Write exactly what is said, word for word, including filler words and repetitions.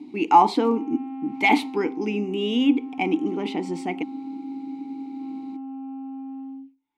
We also desperately need an English as a second